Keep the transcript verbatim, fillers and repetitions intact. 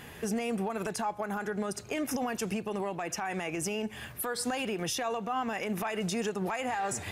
is named one of the top one hundred most influential people in the world by Time magazine. First Lady Michelle Obama invited you to the White House